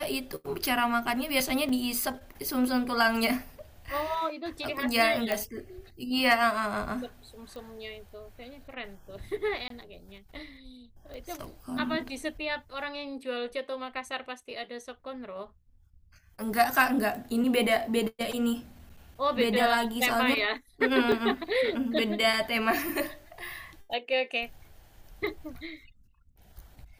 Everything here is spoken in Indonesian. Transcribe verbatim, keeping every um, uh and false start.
itu cara makannya biasanya diisep sumsum tulangnya. Oh, itu ciri Aku khasnya jarang ya. gas. Iya, ah, ah, ah. Isep sumsumnya itu kayaknya keren tuh. Enak kayaknya. Itu apa Sokon. di setiap orang yang jual coto Makassar pasti ada sokon roh? Enggak Kak, enggak. Ini beda beda ini. Oh, Beda beda lagi tema soalnya. ya. Mm, mm, mm, mm, beda tema. Oke, oke.